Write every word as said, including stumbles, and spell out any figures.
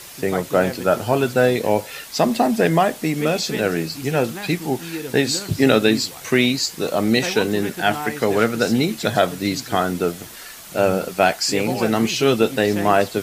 thing of going to that holiday, or sometimes they might be mercenaries. You know, people, these, you know, these priests, a mission in Africa or whatever, that need to have these kind of uh, vaccines, and I'm sure that they might have